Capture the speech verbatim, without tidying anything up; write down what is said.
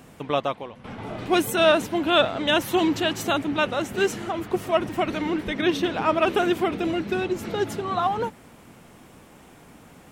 întâmplat acolo? Pot să spun că mi-asum ceea ce s-a întâmplat astăzi. Am făcut foarte, foarte multe greșeli. Am ratat de foarte multe ori situații, nu la una.